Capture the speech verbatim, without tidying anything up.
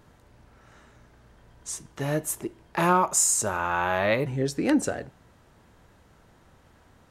So that's the outside. Here's the inside.